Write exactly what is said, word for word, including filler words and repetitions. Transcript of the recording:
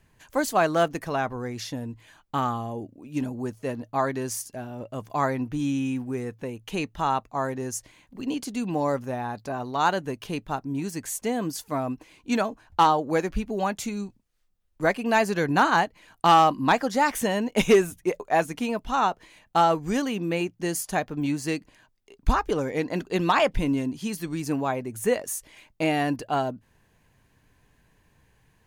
First of all, I love the collaboration, uh, you know, with an artist uh, of R and B, with a K-pop artist. We need to do more of that. A lot of the K-pop music stems from, you know, uh, whether people want to recognize it or not, uh, Michael Jackson is, as the king of pop, uh, really made this type of music popular. And, and in my opinion, he's the reason why it exists. And uh